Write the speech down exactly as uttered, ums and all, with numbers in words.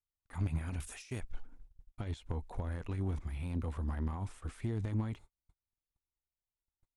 "Coming out of the ship," I spoke quietly with my hand over my mouth for fear they might